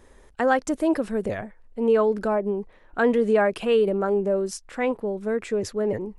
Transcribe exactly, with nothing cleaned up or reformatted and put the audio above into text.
I like to think of her there, in the old garden, under the arcade among those tranquil, virtuous women,